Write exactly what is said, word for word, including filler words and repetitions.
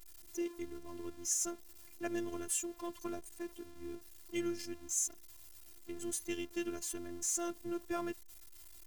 et le vendredi saint la même relation qu'entre la fête Dieu et le jeudi saint. Les austérités de la semaine sainte ne permettent